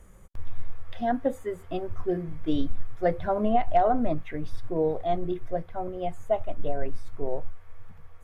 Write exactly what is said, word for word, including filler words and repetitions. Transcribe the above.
Campuses include the Flatonia Elementary School and the Flatonia Secondary School.